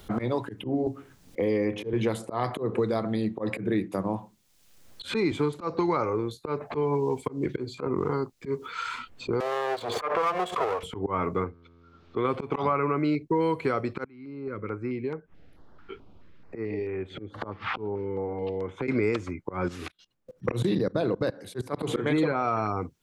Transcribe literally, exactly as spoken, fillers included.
a meno che tu eh, c'eri già stato e puoi darmi qualche dritta, no? Sì, sono stato, guarda, sono stato, fammi pensare un attimo, sono stato l'anno scorso, guarda, sono andato a trovare un amico che abita lì a Brasilia e sono stato sei mesi quasi. Brasilia, bello, beh, sei stato sei mesi.